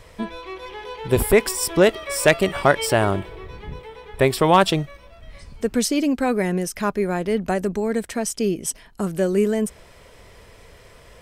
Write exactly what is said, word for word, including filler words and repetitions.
The fixed split second heart sound. Thanks for watching. The preceding program is copyrighted by the Board of Trustees of the Leland